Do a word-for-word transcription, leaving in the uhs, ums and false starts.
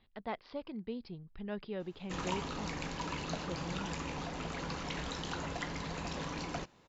At that second beating, Pinocchio became very calm and said no more.